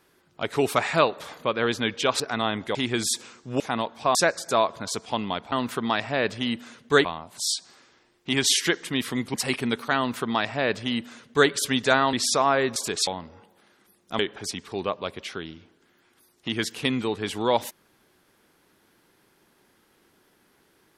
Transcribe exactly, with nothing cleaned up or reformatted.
I call for help, but there is no justice, and I am God. He has cannot pass. Set darkness upon my crown from my head. He breaks paths. He has stripped me from taken the crown from my head. He breaks me down. He sides this on. And has he pulled up like a tree. He has kindled his wrath.